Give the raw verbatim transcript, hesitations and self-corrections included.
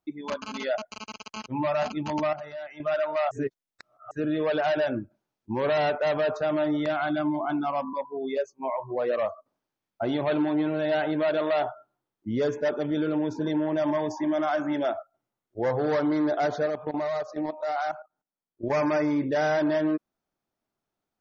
والرياء. ثم راقبوا الله يا عباد الله السر والعلن مراقبة من يعلم أن ربه يسمعه ويراه. أيها المؤمنون يا عباد الله، يستقبل المسلمون موسما عظيما وهو من أشرف مواسم الطاعة وميدانا